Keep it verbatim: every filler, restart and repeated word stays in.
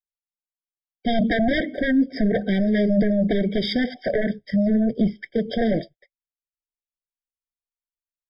Die Bemerkung zur Anwendung der Geschäftsordnung ist geklärt.